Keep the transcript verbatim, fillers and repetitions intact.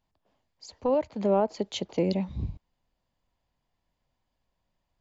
спорт двадцать четыре